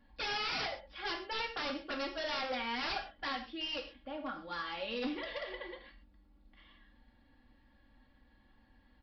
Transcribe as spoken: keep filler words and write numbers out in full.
แกฉันได้ไปสวิตเซอร์แลนด์แล้วตามที่ได้หวังไว้